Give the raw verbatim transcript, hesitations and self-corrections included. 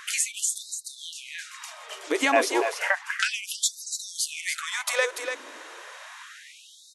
Vediamo se... Utile, utile.